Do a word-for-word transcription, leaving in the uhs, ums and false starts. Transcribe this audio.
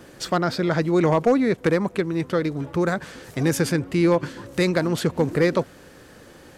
Van a hacer las ayudas y los apoyos y esperemos que el ministro de Agricultura en ese sentido tenga anuncios concretos.